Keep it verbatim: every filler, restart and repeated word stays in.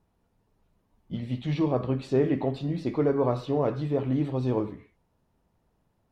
Il vit toujours à Bruxelles et continue ses collaborations à divers livres et revues.